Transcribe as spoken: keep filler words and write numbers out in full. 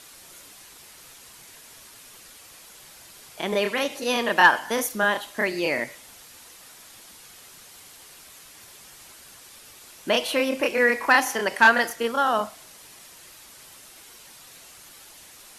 And they rake in about this much per year. Make sure you put your request in the comments below.